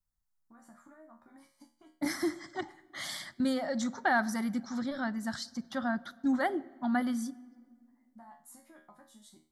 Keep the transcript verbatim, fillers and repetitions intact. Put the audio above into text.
Ouais, ça fout l'œil un peu, mais... mais euh, du coup, bah, vous allez découvrir euh, des architectures euh, toutes nouvelles en Malaisie. Bah, tu sais que, en fait, j'ai